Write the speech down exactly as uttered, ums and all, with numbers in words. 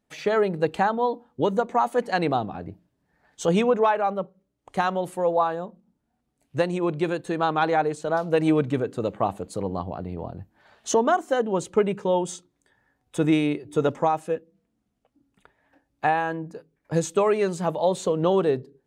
sharing the camel with the Prophet and Imam Ali. So he would ride on the camel for a while, then he would give it to Imam Ali alayhi salam, then he would give it to the Prophet sallallahu alayhi wa alayhi. So Marthad was pretty close to the, to the Prophet, and historians have also noted